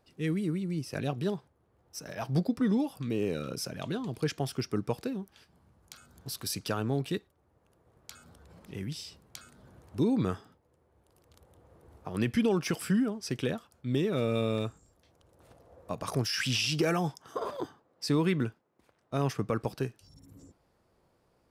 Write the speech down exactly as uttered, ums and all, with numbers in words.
Et oui, oui, oui, ça a l'air bien. Ça a l'air beaucoup plus lourd, mais euh, ça a l'air bien. Après, je pense que je peux le porter. Hein. Je pense que c'est carrément ok. Et oui. Boum. Alors, on n'est plus dans le turfu, hein, c'est clair. Mais... Euh... Ah, par contre, je suis giga lent. C'est horrible. Ah non, je peux pas le porter.